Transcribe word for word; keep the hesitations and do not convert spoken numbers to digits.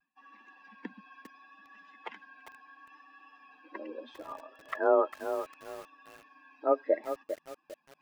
Out, out, out. Okay, okay, okay.